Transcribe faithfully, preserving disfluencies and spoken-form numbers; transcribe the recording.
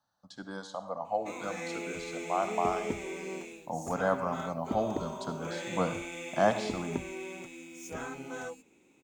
to this. I'm going to hold them to this in my mind or whatever. I'm going to hold them to this. But actually,